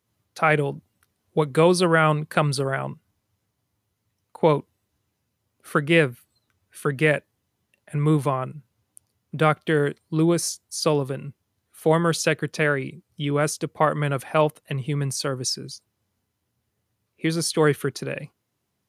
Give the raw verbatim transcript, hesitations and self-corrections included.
titled, "What Goes Around Comes Around." Quote, "Forgive, forget, and move on." Doctor Louis Sullivan, former Secretary, U S Department of Health and Human Services. Here's a story for today.